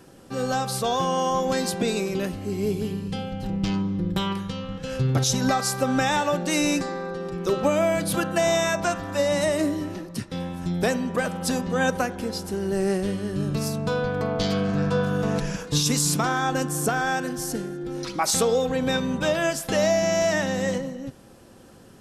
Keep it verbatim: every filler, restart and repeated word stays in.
Love's always been a hit, but she lost the melody, the words would never fit. Then breath to breath I kissed her lips. She smiled and sighed and said, my soul remembers this.